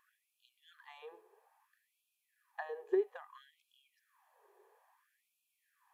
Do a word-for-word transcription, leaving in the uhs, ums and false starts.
username, and later on